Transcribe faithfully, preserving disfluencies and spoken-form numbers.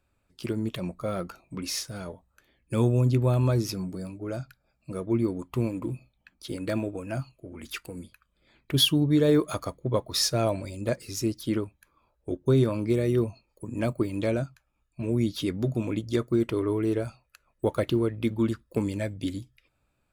kilomita mukaaga buli ssaawa, n'obungi bw'amazzi mu bwengula nga buli obutundu kyenda mu buna ku buli kikumi. Tusuubirayo akakuba ku ssaawa mwenda ez'ekiro okweyongerayo ku nnaku endala mu wiiki. Ebbugumu lijja kwetooloolera wakati wa diguli kkumi na bbiri